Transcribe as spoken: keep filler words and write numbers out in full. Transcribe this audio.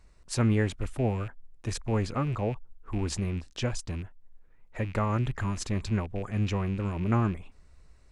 Some years before, this boy's uncle, who was named Justin, had gone to Constantinople and joined the Roman army.